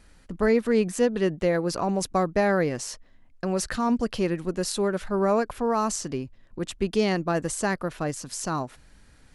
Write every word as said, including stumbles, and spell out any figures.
The bravery exhibited there was almost barbarous, and was complicated with a sort of heroic ferocity which began by the sacrifice of self.